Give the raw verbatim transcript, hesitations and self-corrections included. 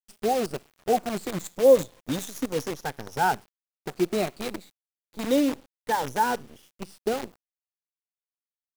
esposa ou com o seu esposo. Isso se você está casado, porque tem aqueles que nem casados estão.